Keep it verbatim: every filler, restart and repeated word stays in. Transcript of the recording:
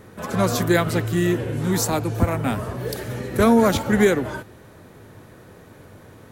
que nós tivemos aqui no estado do Paraná. Então, eu acho que primeiro,